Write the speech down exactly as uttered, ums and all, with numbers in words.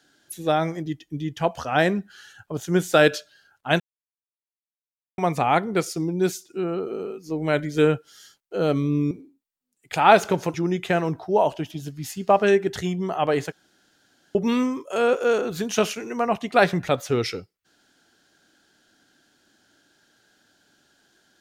sozusagen in die, in die Top rein. Aber zumindest seit ein, kann man sagen, dass zumindest äh, so mal diese ähm, klar, es kommt von Unicorn und Co. auch durch diese V C-Bubble getrieben, aber ich sag, oben äh, sind das schon immer noch die gleichen Platzhirsche.